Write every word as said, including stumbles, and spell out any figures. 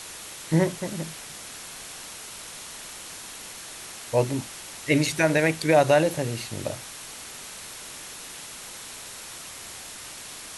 Oğlum enişten demek ki bir adalet arayışında.